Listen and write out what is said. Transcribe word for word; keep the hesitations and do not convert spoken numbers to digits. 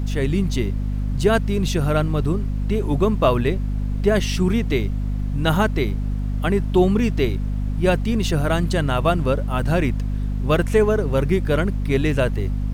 शैलींचे ज्या तीन शहरांमधून ते उगम पावले त्या शुरी-ते, नहा-ते आणि तोमरी-ते या तीन शहरांच्या नावांवर आधारित वरचेवर वर्गीकरण केले जाते.